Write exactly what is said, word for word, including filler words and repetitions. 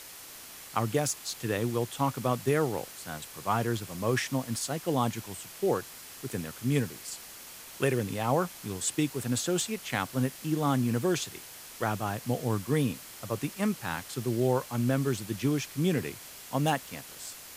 Our guests today will talk about their roles as providers of emotional and psychological support within their communities. Later in the hour, we will speak with an associate chaplain at Elon University, Rabbi Maor Green, about the impacts of the war on members of the Jewish community on that campus.